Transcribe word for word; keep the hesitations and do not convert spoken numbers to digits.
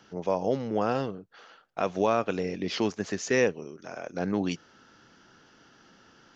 On va au moins euh, avoir les, les choses nécessaires, euh, la, la nourriture